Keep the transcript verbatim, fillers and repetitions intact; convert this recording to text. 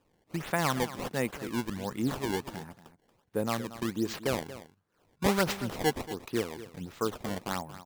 he found that the snakes were even more easily attacked than on the previous day. No less than six were killed in the first half hour.